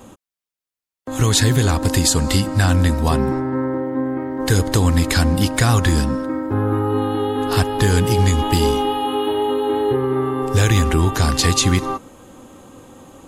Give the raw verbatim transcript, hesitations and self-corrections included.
เราใช้เวลาปฏิสนธินานหนึ่งวันเติบโตในครรภ์อีกเก้าเดือนหัดเดินอีกหนึ่งปีและเรียนรู้การใช้ชีวิต